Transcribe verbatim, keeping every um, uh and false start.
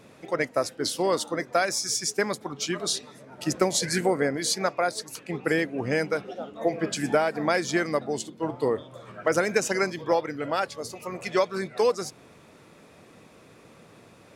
Conectar as pessoas, conectar esses sistemas produtivos que estão se desenvolvendo. Isso, na prática, significa emprego, renda, competitividade, mais dinheiro na bolsa do produtor. Mas, além dessa grande obra emblemática, nós estamos falando aqui de obras em todas as